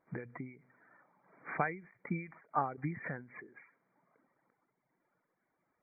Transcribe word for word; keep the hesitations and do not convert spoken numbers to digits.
that the five steeds are the senses.